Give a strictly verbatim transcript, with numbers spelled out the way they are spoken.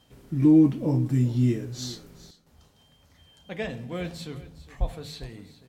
Lord of the years. Again, words of prophecy